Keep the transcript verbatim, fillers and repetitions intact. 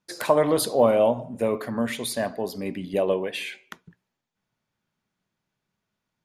colorless oil, though commercial samples may be yellowish.